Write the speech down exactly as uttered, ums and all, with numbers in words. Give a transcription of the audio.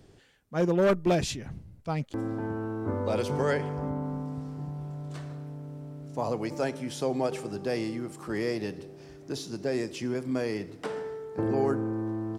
May the Lord bless you. Thank you. Let us pray. Father, we thank you so much for the day you have created. This is the day that you have made. And Lord,